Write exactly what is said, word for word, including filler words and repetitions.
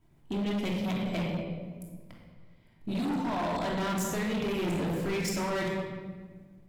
Invitation A. U-Haul announced thirty days of free storage